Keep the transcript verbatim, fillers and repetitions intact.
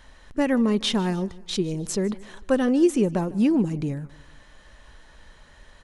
"Better, my child," she answered, "but uneasy about you, my dear."